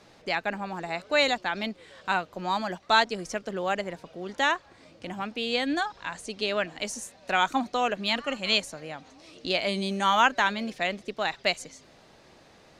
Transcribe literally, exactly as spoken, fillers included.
De acá nos vamos a las escuelas, también acomodamos los patios y ciertos lugares de la facultad que nos van pidiendo, así que bueno, eso es, trabajamos todos los miércoles en eso, digamos, y en innovar también diferentes tipos de especies.